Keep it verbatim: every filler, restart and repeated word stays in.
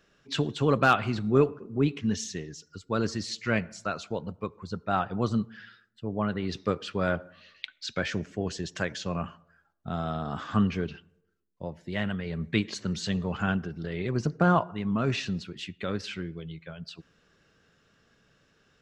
talked all about his weaknesses as well as his strengths. That's what the book was about. It wasn't sort of one of these books where special forces takes on a uh, hundred of the enemy and beats them single-handedly. It was about the emotions which you go through when you go into